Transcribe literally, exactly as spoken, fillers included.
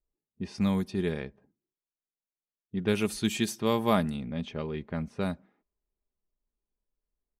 и снова теряет. И даже в существовании начала и конца